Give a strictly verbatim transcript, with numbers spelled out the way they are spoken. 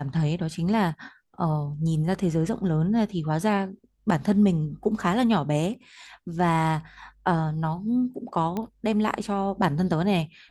cảm thấy đó chính là ờ, nhìn ra thế giới rộng lớn ra thì hóa ra bản thân mình cũng khá là nhỏ bé, và ờ, nó cũng có đem lại cho bản thân tớ này